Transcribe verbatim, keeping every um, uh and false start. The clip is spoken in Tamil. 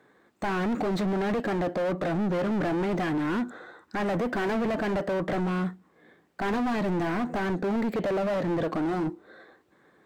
தான் கொஞ்சம் முன்னாடி கண்ட தோற்றம் வெறும் பிரம்மைதானா அல்லது கனவுல கண்ட தோற்றமா? கனவா இருந்தா தான் தூங்கிக்கிட்டளவா இருந்திருக்கணும்.